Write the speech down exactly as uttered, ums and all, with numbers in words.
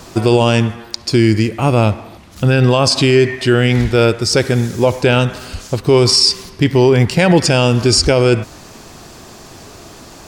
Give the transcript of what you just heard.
the line to the other. And then last year, during the, the second lockdown, of course, people in Campbelltown discovered